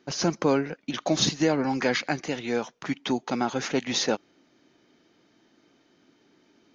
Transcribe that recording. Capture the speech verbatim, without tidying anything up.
À saint Paul, il considère le langage intérieur plutôt comme un reflet du cerveau.